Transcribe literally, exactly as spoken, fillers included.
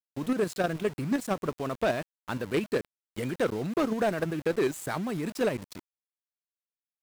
புது ரெஸ்டாரண்ட்ல டின்னர் சாப்பிட போனப்ப அந்த வெயிட்டர் என்கிட்ட ரொம்ப ரூடா நடந்துகிட்டது செம்ம எரிச்சலாயிடுச்சு.